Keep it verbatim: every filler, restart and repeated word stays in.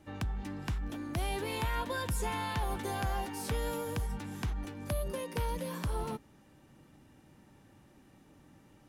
Maybe I will tell the truth. I think we gotta hold